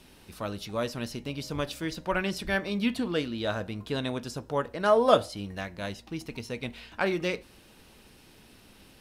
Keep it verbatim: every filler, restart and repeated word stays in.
Before I let you go, I just want to say thank you so much for your support on Instagram and YouTube lately. Y'all have been killing it with the support, and I love seeing that, guys. Please take a second out of your day